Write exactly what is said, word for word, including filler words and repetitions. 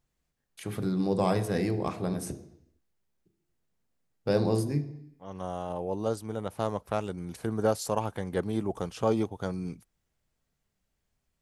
شوف الموضة عايزة ايه واحلى مسا. فاهم قصدي؟ انا والله يا زميلي انا فاهمك فعلا ان الفيلم ده الصراحه كان جميل وكان شيق وكان